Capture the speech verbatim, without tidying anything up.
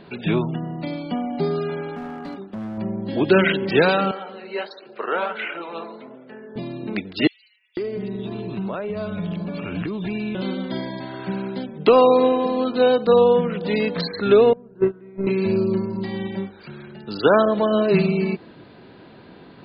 ждем. У дождя я спрашивал, где моя любимая. Долго дождик слезы лил за мои